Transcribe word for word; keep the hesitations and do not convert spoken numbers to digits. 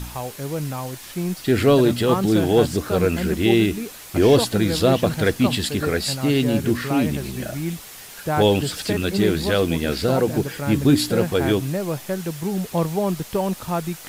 Тяжелый теплый воздух оранжереи и острый запах тропических растений душили меня. Холмс в темноте взял меня за руку и быстро повел.